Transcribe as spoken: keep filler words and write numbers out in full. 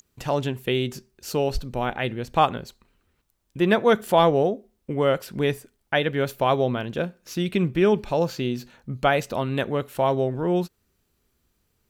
intelligent feeds sourced by A W S partners. The network firewall works with A W S Firewall Manager, so you can build policies based on network firewall rules.